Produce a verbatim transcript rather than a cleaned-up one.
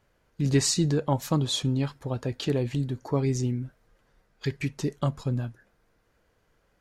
Ils décident enfin de s'unir pour attaquer la ville de Khwarizm, réputée imprenable.